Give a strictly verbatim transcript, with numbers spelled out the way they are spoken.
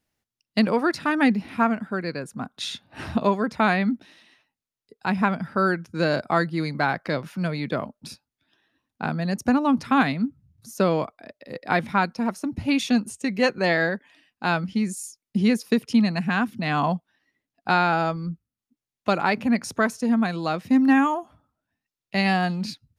And over time, I d haven't heard it as much. Over time, I haven't heard the arguing back of, "No, you don't." Um, and it's been a long time, so I I've had to have some patience to get there. Um, he's he is fifteen and a half now, um, but I can express to him I love him now, and